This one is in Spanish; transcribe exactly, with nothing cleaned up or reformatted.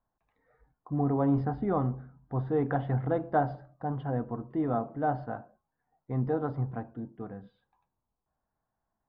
Como urbanización, posee calles rectas, cancha deportiva, plaza, entre otras infraestructuras.